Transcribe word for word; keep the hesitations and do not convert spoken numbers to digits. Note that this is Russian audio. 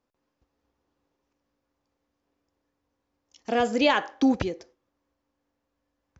разряд тупит